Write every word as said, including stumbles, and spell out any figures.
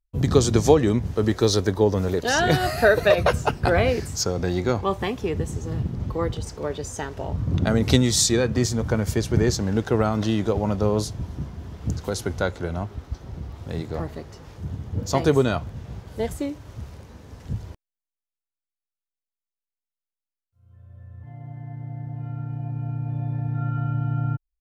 Because of the volume, but because of the gold on the lips. Ah, perfect. Great. So there you go. Well, thank you. This is a gorgeous, gorgeous sample. I mean, can you see that this, you know, kind of fits with this? I mean, look around you. You got one of those. It's quite spectacular, no? There you go. Perfect. Santé, Thanks. Bonheur. Merci.